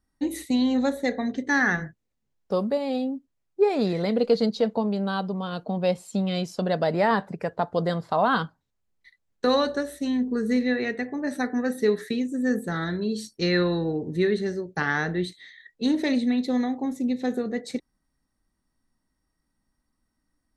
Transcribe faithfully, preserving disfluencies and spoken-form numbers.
Sim, e você, como que tá? Tô bem. E aí, lembra que a gente tinha combinado uma conversinha aí sobre a bariátrica? Tá podendo falar? Tô, tô sim, inclusive eu ia até conversar com você. Eu fiz os exames, eu vi os resultados. Infelizmente, eu não consegui fazer o da